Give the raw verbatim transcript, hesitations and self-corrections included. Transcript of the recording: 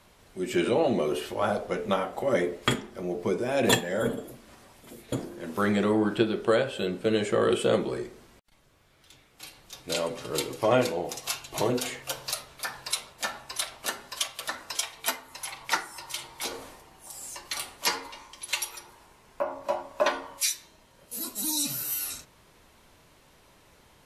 which is almost flat but not quite, and we'll put that in there and bring it over to the press and finish our assembly. Now for the final punch.